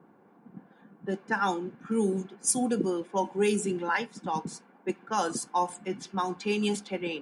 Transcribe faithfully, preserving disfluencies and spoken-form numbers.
The town proved suitable for grazing livestock because of its mountainous terrain.